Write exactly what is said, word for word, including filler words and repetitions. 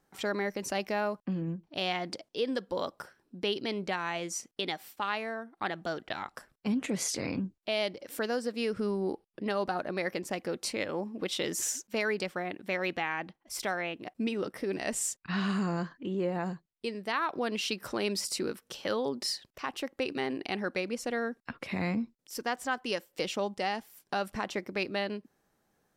after American Psycho. Mm-hmm. And in the book, Bateman dies in a fire on a boat dock. Interesting. And for those of you who know about American Psycho two, which is very different, very bad, starring Mila Kunis. Ah, yeah. In that one, she claims to have killed Patrick Bateman and her babysitter. Okay. So that's not the official death of Patrick Bateman.